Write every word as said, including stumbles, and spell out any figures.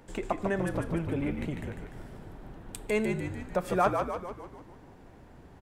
कि अपने मुस्तक़बिल के लिए ठीक है। इन तफसीलात